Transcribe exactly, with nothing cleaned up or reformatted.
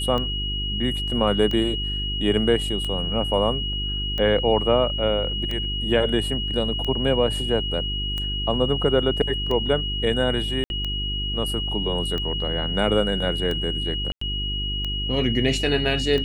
yapsan büyük ihtimalle bir yirmi beş yıl sonra falan e, orada e, bir yerleşim planı kurmaya başlayacaklar. Anladığım kadarıyla tek problem enerji nasıl kullanılacak orada? Yani nereden enerji elde edecekler? Doğru, güneşten enerji elde